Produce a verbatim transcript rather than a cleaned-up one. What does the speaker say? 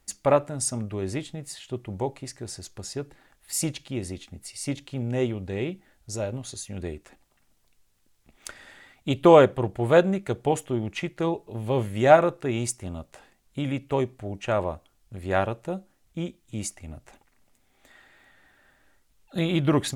Изпратен съм до езичници, защото Бог иска да се спасят всички езичници, всички неюдеи, заедно с юдеите. И той е проповедник, апостол и учител във вярата и истината. Или той получава вярата и истината. И друг